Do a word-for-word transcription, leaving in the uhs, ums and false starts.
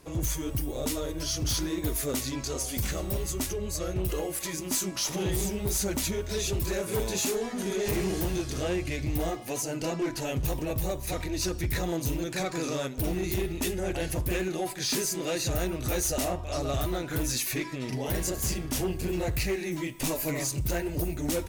Wofür du alleine schon Schläge verdient hast. Wie kann man so dumm sein und auf diesen Zug springen? Zoom ist halt tödlich und der wird dich umdrehen. In Runde drei gegen Mark, was ein Double Time. Pappelapapp, fuck ihn nicht ab, wie kann man so ne Kacke reimen? Ohne jeden Inhalt, einfach Bälle drauf geschissen. Reiche ein und reiße ab, alle anderen können sich ficken. Du eins sieben Pump in der Kelly Weed Puff. Vergiss mit deinem rumgerappt